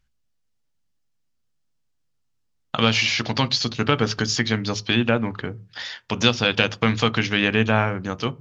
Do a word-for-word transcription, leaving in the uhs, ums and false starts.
Ah bah, je, suis je suis content que tu sautes le pas parce que tu sais que j'aime bien ce pays là, donc euh, pour te dire, ça va être la troisième fois que je vais y aller là euh, bientôt.